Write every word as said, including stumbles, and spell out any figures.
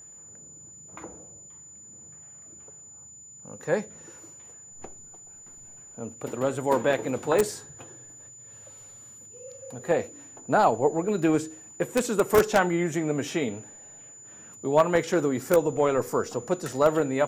Okay. And put the reservoir back into place. Okay. Now, what we're going to do is, if this is the first time you're using the machine, we want to make sure that we fill the boiler first. So put this lever in the